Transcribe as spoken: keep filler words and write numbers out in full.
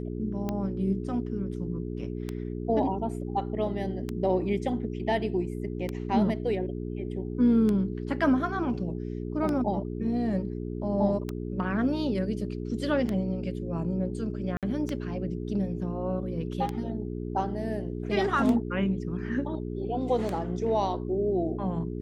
한번 일정표를 줘볼게. 근 어, 알았어. 나 그러면 너 일정표 기다리고 있을게. 응. 다음에 또 연락해줘. 음, 잠깐만 하나만 더. 어, 그러면 어, 너는 어 어. 많이 여기저기 부지런히 다니는 게 좋아? 아니면 좀 그냥 현지 바이브 느끼면서 그냥 이렇게 나는, 나는 그냥 관, 힐하는 여행이 좋아? 이런 거는 안 좋아하고, 어.